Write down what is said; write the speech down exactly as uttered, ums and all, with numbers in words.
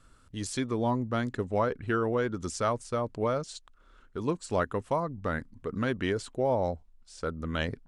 You see the long bank of white here away to the south-southwest? It looks like a fog bank, but maybe a squall, said the mate.